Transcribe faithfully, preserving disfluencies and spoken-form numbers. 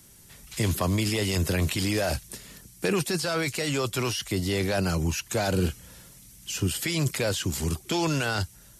en familia y en tranquilidad. Pero usted sabe que hay otros que llegan a buscar sus fincas, su fortuna,